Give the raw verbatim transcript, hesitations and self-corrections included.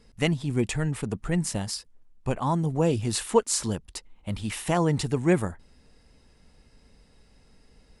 Then he returned for the princess, but on the way his foot slipped, and he fell into the river.